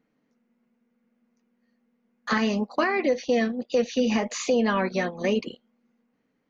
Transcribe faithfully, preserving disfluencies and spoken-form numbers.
I inquired of him if he had seen our young lady.